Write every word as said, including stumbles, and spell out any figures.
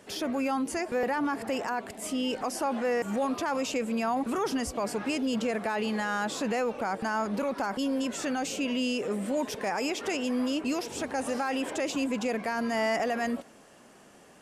potrzebujących. W ramach tej akcji osoby włączały się w nią w różny sposób. Jedni dziergali na szydełkach, na drutach, inni przynosili włóczkę, a jeszcze inni już przekazywali wcześniej wydziergane elementy.